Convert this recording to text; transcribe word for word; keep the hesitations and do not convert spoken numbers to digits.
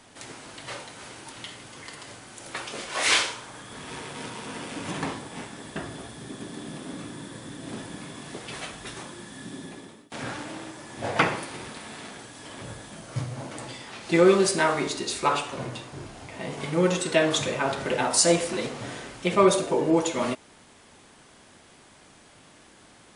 The oil has now reached its flash point. Okay. In order to demonstrate how to put it out safely, if I was to put water on it,